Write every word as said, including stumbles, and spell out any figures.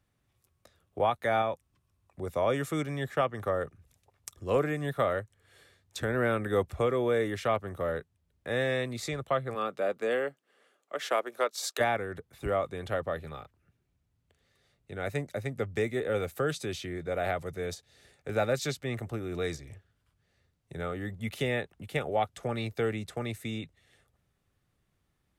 walk out with all your food in your shopping cart, load it in your car, turn around to go put away your shopping cart, and you see in the parking lot that there are shopping carts scattered throughout the entire parking lot. You know, I think I think the big or the first issue that I have with this is that that's just being completely lazy. You know, you you can't you can't walk twenty, thirty, twenty feet